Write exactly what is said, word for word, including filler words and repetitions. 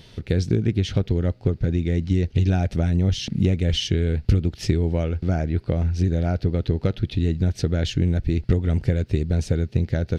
kezdődik, és hat órakor pedig egy, egy látványos, jeges produkcióval várjuk az ide látogatókat, úgyhogy egy nagyszabású ünnepi program keretében szeretnénk át